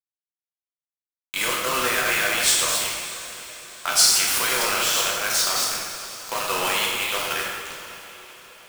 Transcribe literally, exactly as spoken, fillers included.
Yo no le había visto así, así que fue una sorpresa cuando oí mi nombre.